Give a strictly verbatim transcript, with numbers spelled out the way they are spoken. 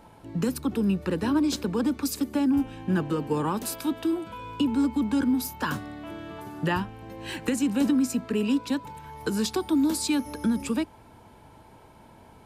Детското ни предаване ще бъде посветено на благородството и благодарността. Да, тези две думи си приличат, защото носят на човек